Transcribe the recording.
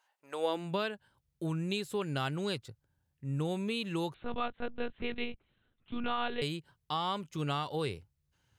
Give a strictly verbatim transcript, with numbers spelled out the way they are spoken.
नवंबर उन्नी सौ नानुएं च नौमीं लोकसभा सदस्यें दे चुनाऽ लेई आम चुनाऽ होए।